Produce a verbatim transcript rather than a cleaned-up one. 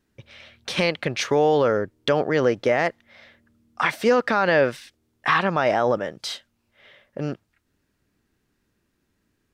can't control or don't really get, I feel kind of out of my element. And